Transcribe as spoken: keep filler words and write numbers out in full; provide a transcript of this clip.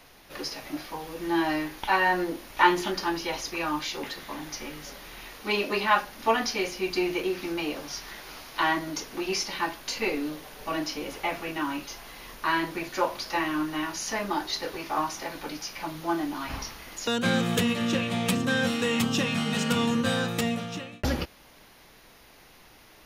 people stepping forward, no. Um, and sometimes, yes, we are short of volunteers. We, we have volunteers who do the evening meals, and we used to have two volunteers every night, and we've dropped down now so much that we've asked everybody to come one a night. So nothing changes, nothing changes, no, nothing.